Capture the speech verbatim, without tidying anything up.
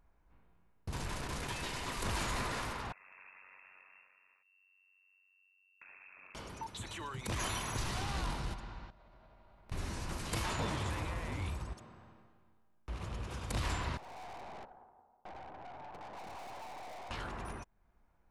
Securing.